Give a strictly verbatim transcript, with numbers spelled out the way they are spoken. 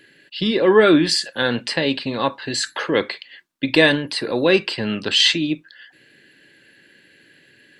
He arose and taking up his crook began to awaken the sheep.